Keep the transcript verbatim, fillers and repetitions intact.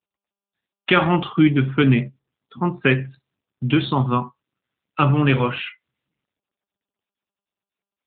quarante rue de Fenay, trente-sept, deux cent vingt, Avon-les-Roches